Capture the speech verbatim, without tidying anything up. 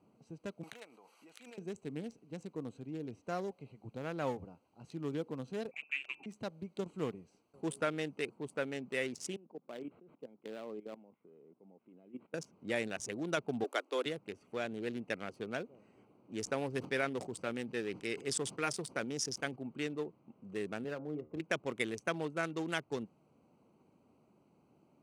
se está cumpliendo y a fines de este mes ya se conocería el estado que ejecutará la obra. Así lo dio a conocer el artista Víctor Flores. Justamente, justamente hay cinco países que han quedado, digamos, eh, como finalistas ya en la segunda convocatoria que fue a nivel internacional y estamos esperando justamente de que esos plazos también se están cumpliendo de manera muy estricta porque le estamos dando una continuidad